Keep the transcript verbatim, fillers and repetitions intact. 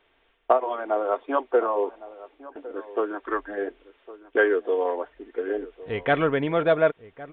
algo de navegación, pero esto yo creo que, que ha ido todo bastante bien. Eh, Carlos, venimos de hablar... Eh, Carlos...